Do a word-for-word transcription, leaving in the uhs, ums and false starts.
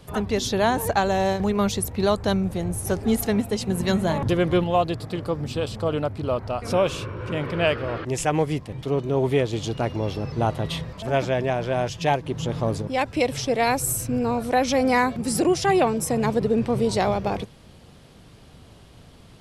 Jestem pierwszy raz, ale mój mąż jest pilotem, więc z lotnictwem jesteśmy związani. Gdybym był młody, to tylko bym się szkolił na pilota. Coś pięknego. Niesamowite. Trudno uwierzyć, że tak można latać. Wrażenia, że aż ciarki przechodzą. Ja pierwszy raz, no wrażenia wzruszające nawet bym powiedziała bardzo.